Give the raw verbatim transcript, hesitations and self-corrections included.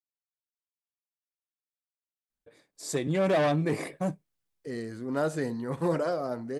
Señora bandeja. Es una señora